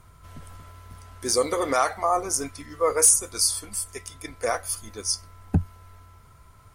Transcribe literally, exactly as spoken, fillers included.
Besondere Merkmale sind die Überreste des fünfeckigen Bergfriedes.